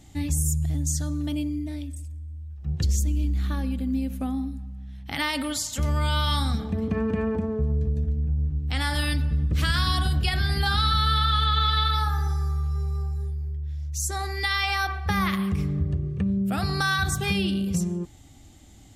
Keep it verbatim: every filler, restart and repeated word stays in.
I spent so many nights just thinking how you did me wrong, and I grew strong, and I learned how to get along. So now you're back from outer space.